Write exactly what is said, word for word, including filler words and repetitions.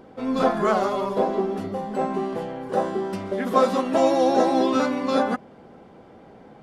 In the ground, if there's a mole in the ground.